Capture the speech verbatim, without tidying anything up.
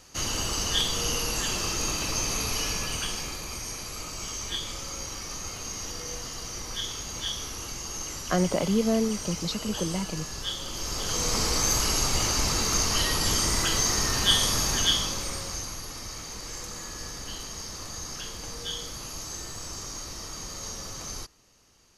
أنا تقريبًا كانت مشاكلي كلّها كانت